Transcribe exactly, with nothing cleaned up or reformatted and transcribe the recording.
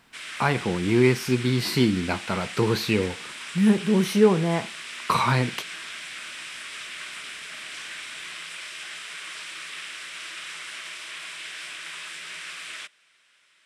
iPhone ユーエスビーシー になったらどうしよう。ね、どうしようね。変える。